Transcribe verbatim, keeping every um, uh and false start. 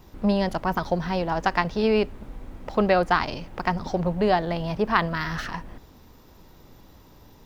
มีเงินจากประกันสังคมให้อยู่แล้วจากการที่คุณเบลจ่ายประกันสังคมทุกเดือนอะไรเงี้ยที่ผ่านมาค่ะ